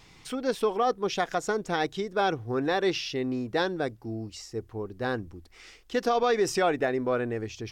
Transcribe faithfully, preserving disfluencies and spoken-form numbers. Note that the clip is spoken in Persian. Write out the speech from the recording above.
سود سقراط مشخصاً تأکید بر هنر شنیدن و گوش سپردن بود. کتاب‌های بسیاری در این باره نوشته شد.